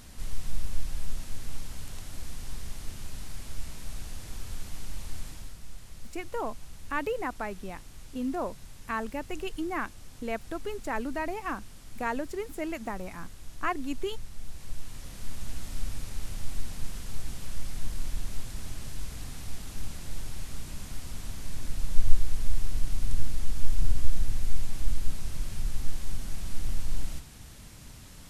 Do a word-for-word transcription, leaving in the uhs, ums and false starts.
ᱪᱮᱫ ᱫᱚ ᱟᱹᱰᱤ ᱱᱟᱯᱟᱭ ᱜᱮᱭᱟ ᱾ ᱤᱧ ᱫᱚ ᱟᱞᱜᱟ ᱛᱮᱜᱮ ᱤᱧᱟᱹᱜ ᱞᱮᱯᱴᱚᱯ ᱤᱧ ᱪᱟᱹᱞᱩ ᱫᱟᱲᱮᱭᱟᱜᱼᱟ, ᱜᱟᱞᱚᱪ ᱨᱤᱧ ᱥᱮᱞᱮᱫ ᱫᱟᱲᱮᱭᱟᱜᱼᱟ ᱟᱨ ᱜᱤᱛᱤᱡ